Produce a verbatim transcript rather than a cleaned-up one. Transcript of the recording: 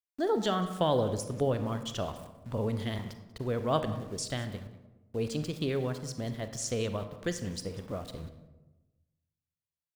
Little John followed as the boy marched off, bow in hand, to where Robin Hood was standing, waiting to hear what his men had to say about the prisoners they had brought in.